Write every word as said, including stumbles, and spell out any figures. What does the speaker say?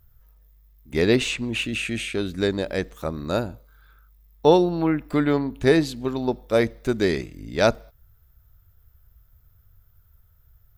Келешмиши şu sözlerini aytkanna, ol mülkülüm tez burulup kayttı dey, yat.